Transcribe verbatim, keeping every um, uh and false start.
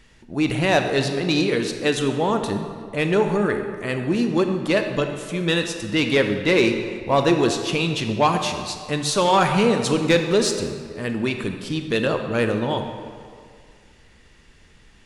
We'd have as many years as we wanted and no hurry, and we wouldn't get but a few minutes to dig every day while they was changing watches, and so our hands wouldn't get blistered, and we could keep it up right along.